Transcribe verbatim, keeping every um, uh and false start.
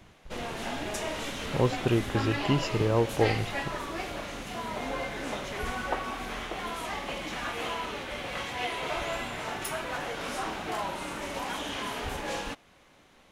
острые козырьки сериал полностью.